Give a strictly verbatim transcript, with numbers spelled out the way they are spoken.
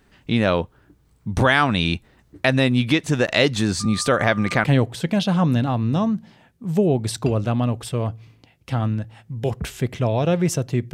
you know, brownie, and then you get to the edges and you start having to kind of... Kan ju också kanske hamna i en annan vågskål där man också kan bortförklara vissa typer